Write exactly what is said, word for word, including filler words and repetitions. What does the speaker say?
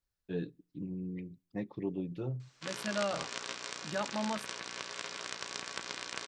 E, hmm, ne kuruluydu? Mesela yapmaması